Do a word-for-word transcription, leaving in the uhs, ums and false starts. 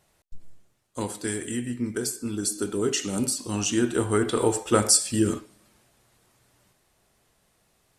Auf der ewigen Bestenliste Deutschlands rangiert er heute auf Platz vier.